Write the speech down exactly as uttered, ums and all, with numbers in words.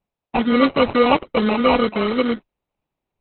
Administrazioak eman beharreko